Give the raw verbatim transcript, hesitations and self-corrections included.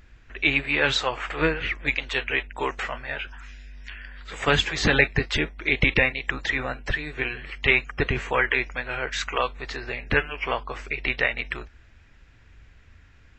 A V R software, we can generate code from here. So first we select the chip ATtiny two three one three. We'll take the default eight megahertz clock, which is the internal clock of ATtiny two.